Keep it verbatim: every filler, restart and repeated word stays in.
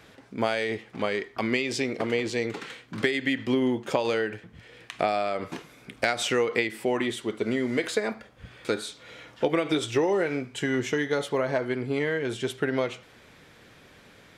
my my amazing amazing baby blue colored um, Astro A forties with the new mix amp. Let's open up this drawer, and to show you guys what I have in here is just pretty much